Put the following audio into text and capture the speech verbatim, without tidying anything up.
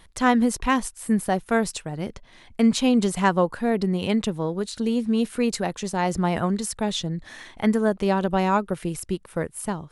Time has passed since I first read it, and changes have occurred in the interval which leave me free to exercise my own discretion and to let the autobiography speak for itself.